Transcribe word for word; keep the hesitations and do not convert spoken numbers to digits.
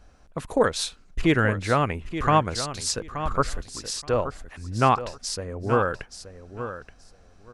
Of course, Peter and Johnny promised to sit perfectly still and not say a word.